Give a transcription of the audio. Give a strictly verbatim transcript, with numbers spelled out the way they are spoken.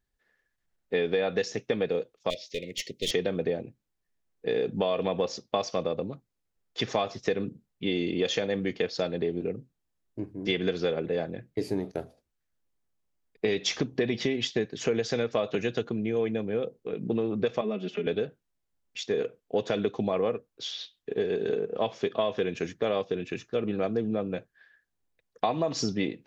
Eee, veya desteklemedi Fatih Terim'i çıkıp da şey demedi yani. Eee, bağrıma basıp basmadı adamı. Ki Fatih Terim, eee, yaşayan en büyük efsane diyebiliyorum. Hı hı. Diyebiliriz herhalde yani. Kesinlikle. Eee, çıkıp dedi ki işte söylesene Fatih Hoca takım niye oynamıyor? Bunu defalarca söyledi. İşte otelde kumar var. Eee, afe aferin çocuklar, aferin çocuklar bilmem ne bilmem ne. Anlamsız bir